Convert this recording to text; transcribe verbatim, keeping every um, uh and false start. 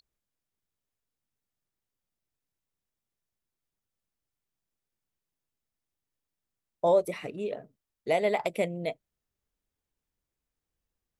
اه دي حقيقة. لا لا لا كان.